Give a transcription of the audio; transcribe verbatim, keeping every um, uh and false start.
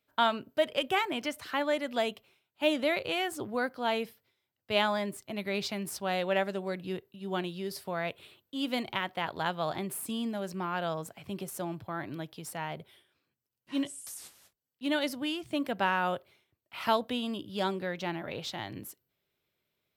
Um, but again, it just highlighted like, hey, there is work-life balance, integration, sway, whatever the word you, you want to use for it, even at that level. And seeing those models, I think, is so important, like you said. Yes. You know, you know, as we think about helping younger generations,